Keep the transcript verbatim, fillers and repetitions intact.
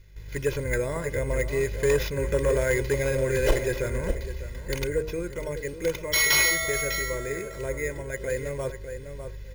Fit చేశాను కదా. ఇక మనకి ఫేస్ న్యూట్రల్ అలా ఎవ్రీథింగ్ అనేది మూడు ఫిట్ చేశాను. ఇక మీరు చూడొచ్చు ఇక్కడ మనకి ఎన్ ప్లేస్లో ఫేస్ అయితే ఇవ్వాలి. అలాగే మన ఇక్కడ ఎన్నో